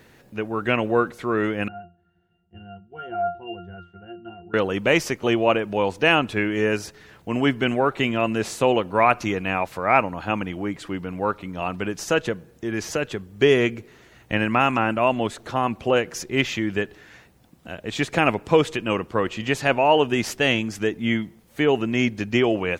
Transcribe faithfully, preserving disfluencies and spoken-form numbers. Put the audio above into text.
that we're going to work through, and in a way I apologize for that, not really. Basically what it boils down to is when we've been working on this Sola Gratia now for I don't know how many weeks we've been working on, but it's such a it is such a big and in my mind almost complex issue that uh, it's just kind of a post-it note approach. You just have all of these things that you feel the need to deal with.